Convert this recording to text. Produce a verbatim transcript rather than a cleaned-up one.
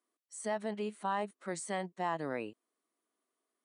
seventy-five percent battery.